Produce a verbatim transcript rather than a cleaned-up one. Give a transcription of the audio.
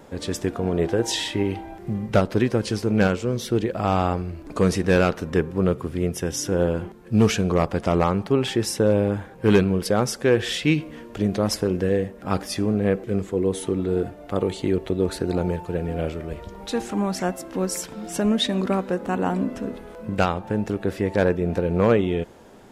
acestei comunități și datorită acestor neajunsuri a considerat de bună cuvință să nu-și îngroape talentul și să îl înmulțească și printr-o astfel de acțiune în folosul parohiei ortodoxe de la Miercurea Mirajului. Ce frumos ați spus, să nu-și îngroape talentul. Da, pentru că fiecare dintre noi